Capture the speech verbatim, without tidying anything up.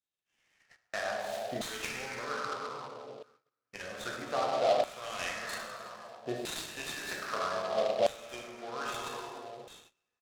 as ritual murder. You know, so if you talk about crimes, this, this is a crime of the worst